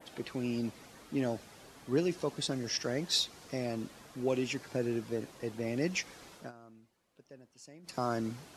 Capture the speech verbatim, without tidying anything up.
between, you know, really focus on your strengths and what is your competitive advantage. Um, but then at the same time,